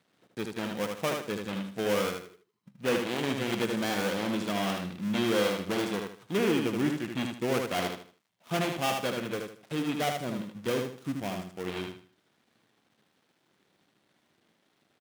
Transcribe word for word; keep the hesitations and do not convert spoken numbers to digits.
system or cart system for, like, anything, it doesn't matter, Amazon, Neo, Razor, literally the Rooster Teeth store site, Honey pops up and goes, hey, we got some dope coupons for you.